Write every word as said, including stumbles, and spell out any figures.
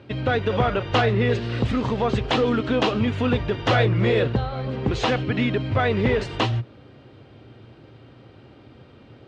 Tijden waar de pijn heerst. Vroeger was ik vrolijker, want nu voel ik de pijn meer. Mijn schepper die de pijn heerst.